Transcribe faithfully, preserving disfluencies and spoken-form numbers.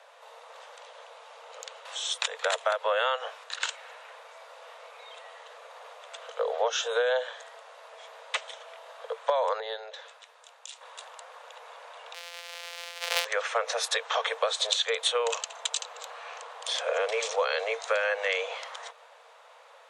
Stick that bad boy on. A little washer there. A bolt on the end. Your fantastic pocket busting skate tool. Turny, whirny, burny.